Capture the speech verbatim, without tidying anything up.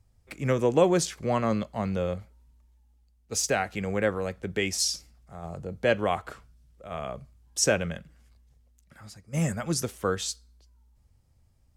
you know, the lowest one on on the the stack, you know, whatever, like the base, uh, the bedrock uh, sediment. And I was like, man, that was the first